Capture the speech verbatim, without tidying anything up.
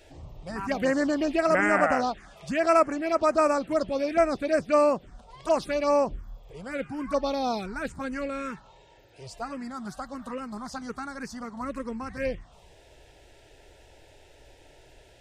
Me decía, bien, bien, bien, bien, llega la primera patada. Llega la primera patada al cuerpo de Irán Cerezo. dos cero. Primer punto para la española. Que está dominando, está controlando. No ha salido tan agresiva como en otro combate.